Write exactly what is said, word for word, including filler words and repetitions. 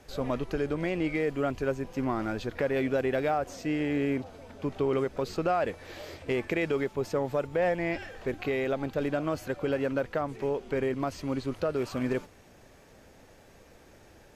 Insomma, tutte le domeniche durante la settimana, cercare di aiutare i ragazzi, tutto quello che posso dare, e credo che possiamo far bene perché la mentalità nostra è quella di andare a campo per il massimo risultato, che sono i tre punti.